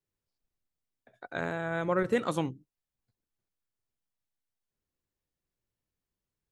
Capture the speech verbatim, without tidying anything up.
آه مرتين اظن.